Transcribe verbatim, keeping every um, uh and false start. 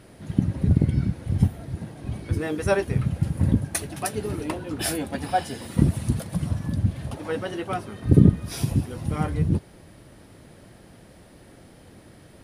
Yang besar itu? Paci-paci dulu, yang dulu. Oh iya, paci-paci. Itu paci-paci dipasang. Sudah harga itu.